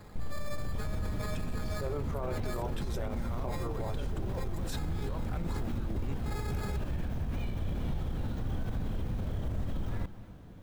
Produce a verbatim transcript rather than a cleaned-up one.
Seven product development staff, Overwatch. Angucken.